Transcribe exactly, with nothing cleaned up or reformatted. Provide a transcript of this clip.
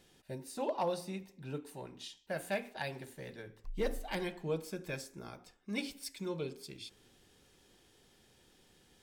Wenn es so aussieht, Glückwunsch. Perfekt eingefädelt. Jetzt eine kurze Testnaht. Nichts knubbelt sich.